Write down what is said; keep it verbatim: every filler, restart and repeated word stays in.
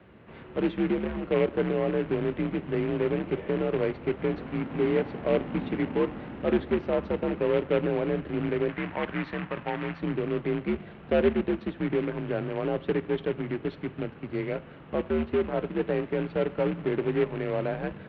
और इस वीडियो में हम कवर करने वाले हैं धोनी टीम की प्लेइंग इलेवन, कैप्टन और वाइस कैप्टन की प्लेयर्स और पिच रिपोर्ट, और उसके साथ साथ हम कवर करने वाले हैं ड्रीम इलेवन टीम और रिसेंट परफॉर्मेंस इन दोनों टीम की सारे डिटेल्स इस वीडियो में हम जानने वाले हैं। आपसे रिक्वेस्ट है वीडियो को स्किप मत कीजिएगा। और फ्रेंड्स, ये भारत के टाइम के अनुसार कल डेढ़ बजे होने वाला है।